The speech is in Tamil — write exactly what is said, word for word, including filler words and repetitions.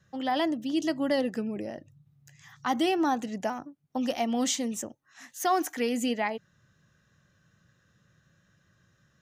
உங்களால் அந்த வீட்டில் கூட இருக்க முடியாது. அதே மாதிரி தான் உங்கள் எமோஷன்ஸும். Sounds Crazy right?